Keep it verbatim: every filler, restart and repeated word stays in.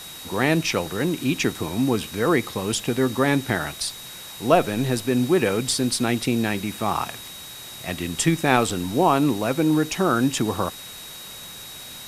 grandchildren, each of whom was very close to their grandparents. Levin has been widowed since nineteen ninety-five. And in two thousand one, Levin returned to her